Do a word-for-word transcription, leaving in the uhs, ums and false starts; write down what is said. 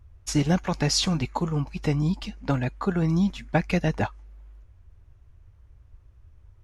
C'est l'implantation des colons britanniques dans la colonie du Bas-Canada.